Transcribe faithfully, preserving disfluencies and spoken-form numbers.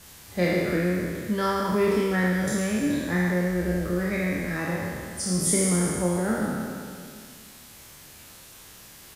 head cream. Now waiting minor made, and then we can go ahead and add some cinnamon powder.